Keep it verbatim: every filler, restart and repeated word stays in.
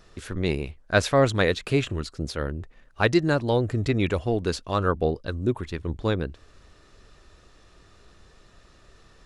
For me, as far as my education was concerned, I did not long continue to hold this honorable and lucrative employment.